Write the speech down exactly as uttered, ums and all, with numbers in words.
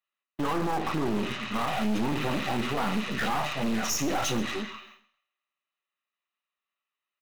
Neumont Cloon war ein Sohn von Antoine, Graf von Mercy-Argenteau.